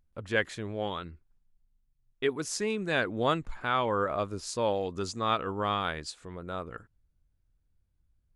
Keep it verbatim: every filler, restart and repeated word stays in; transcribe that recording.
Objection one. It would seem that one power of the soul does not arise from another.